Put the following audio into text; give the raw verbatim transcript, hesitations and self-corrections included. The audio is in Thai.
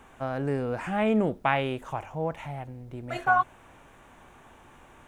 เออหรือให้หนูไปขอโทษแทนดีไหมไม่ต้อคะง